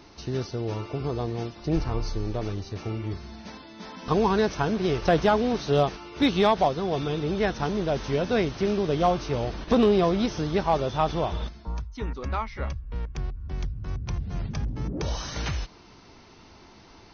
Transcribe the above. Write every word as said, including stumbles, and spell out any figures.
其实是我工作当中经常使用到的一些工具。航空航天产品在加工时，必须要保证我们零件产品的绝对精度的要求，不能有一丝一毫的差错。精准大师。